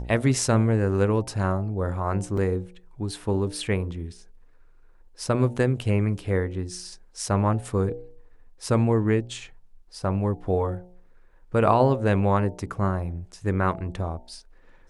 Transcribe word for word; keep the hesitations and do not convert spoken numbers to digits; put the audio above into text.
Every summer, the little town where Hans lived was full of strangers. Some of them came in carriages, some on foot, some were rich, some were poor, but all of them wanted to climb to the mountain tops